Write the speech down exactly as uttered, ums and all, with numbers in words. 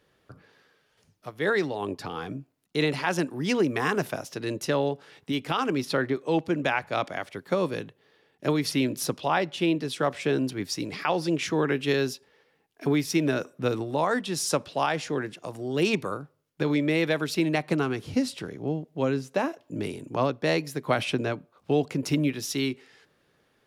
a very long time. And it hasn't really manifested until the economy started to open back up after COVID. And we've seen supply chain disruptions, we've seen housing shortages, and we've seen the, the largest supply shortage of labor that we may have ever seen in economic history. Well, what does that mean? Well, it begs the question that we'll continue to see